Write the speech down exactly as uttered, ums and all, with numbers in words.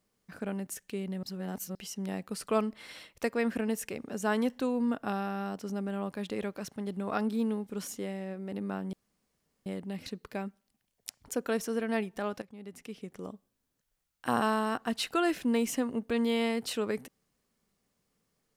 chronicky nemocově spíš jsem měla jako sklon k takovým chronickým zánětům a to znamenalo každý rok aspoň jednou angínu, prostě minimálně jedna chřipka. Cokoliv, co zrovna lítalo, tak mě vždycky chytlo. A ačkoliv nejsem úplně člověk,